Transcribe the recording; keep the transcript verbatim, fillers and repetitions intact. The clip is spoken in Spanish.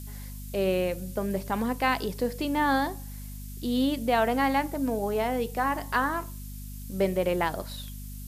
eh, donde estamos acá y estoy obstinada y de ahora en adelante me voy a dedicar a vender helados.